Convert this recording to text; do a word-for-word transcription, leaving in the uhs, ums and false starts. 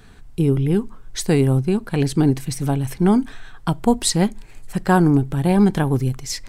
Ιουλίου στο Ηρώδειο, καλεσμένη του Φεστιβάλ Αθηνών. Απόψε θα κάνουμε παρέα με τραγούδια της.